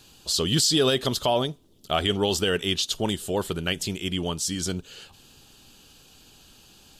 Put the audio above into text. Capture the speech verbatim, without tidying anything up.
So U C L A comes calling. Uh, he enrolls there at age twenty-four for the nineteen eighty-one season.